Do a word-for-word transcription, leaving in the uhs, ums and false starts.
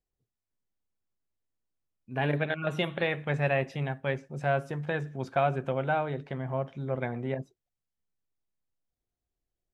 Dale, pero no siempre pues era de China, pues, o sea, siempre buscabas de todo lado y el que mejor lo revendías.